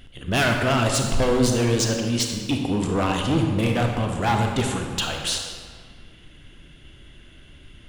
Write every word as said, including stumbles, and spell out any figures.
In America, I suppose there is at least an equal variety made up of rather different types.